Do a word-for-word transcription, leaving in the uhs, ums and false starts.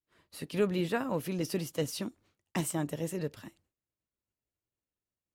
ce qui l'obligea, au fil des sollicitations, à s'y intéresser de près.